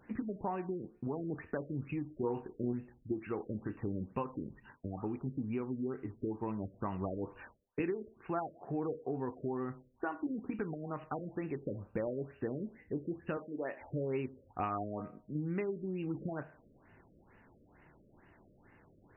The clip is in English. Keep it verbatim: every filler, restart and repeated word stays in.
People probably weren't expecting huge growth in digital entertainment bookings, uh, but we can see year over year is still growing at strong levels. It is flat quarter over quarter. Something to keep in mind of, I don't think it's a bearish thing. It's just something that, hey, um, maybe we kind of